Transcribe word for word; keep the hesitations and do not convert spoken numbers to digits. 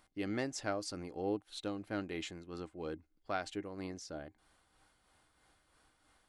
The immense house on the old stone foundations was of wood, plastered only inside.